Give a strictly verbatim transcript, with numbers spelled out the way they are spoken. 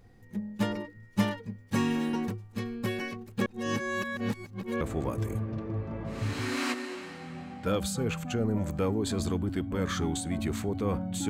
Та все ж вченим вдалося зробити перше у світі фото